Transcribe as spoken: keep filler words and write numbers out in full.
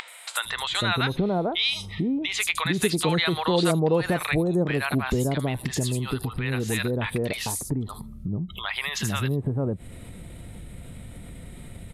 bastante emocionada, bastante emocionada y, y dice que con esta que historia, con esta amorosa, amorosa puede recuperar, puede recuperar básicamente, básicamente ese sueño de volver, ese sueño de volver a ser actriz, actriz, ¿no? ¿no? Imagínense, Imagínense esa de... esa de